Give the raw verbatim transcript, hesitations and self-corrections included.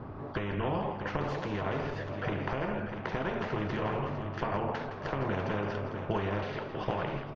Beno, trothdiaeth, peiper, cerrig llwyddion, ffawc, tangnefedd, hwyell, hoi.